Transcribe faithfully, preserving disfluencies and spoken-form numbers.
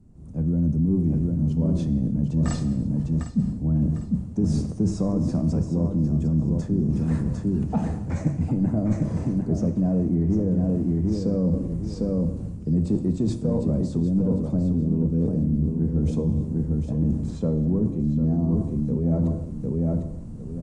I'd rented the movie, I'd rented, I was watching it, and I just, and I just went, this this song sounds like Welcome to the Jungle two, Jungle two, you know? It's like, now that you're here, now that you're here. So, so, and it just, it just felt right, so we ended up playing a little bit in rehearsal, rehearsal, and it started working, now that we act, that we act.